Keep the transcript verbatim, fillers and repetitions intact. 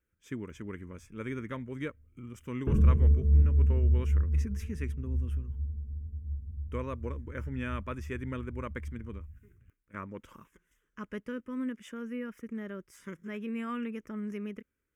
Σίγουρα, σίγουρα έχει βάση. Δηλαδή για τα δικά μου πόδια, στο λίγο στράβημα που έχουν είναι από το ποδόσφαιρο. Εσύ τι σχέση έχεις με το ποδόσφαιρο? Τώρα μπορώ, έχω μια απάντηση έτοιμη, αλλά δεν μπορώ να παίξει με τίποτα. Γαμώτο. Απαιτώ επόμενο επεισόδιο αυτή την ερώτηση. Να γίνει όλο για τον Δημήτρη.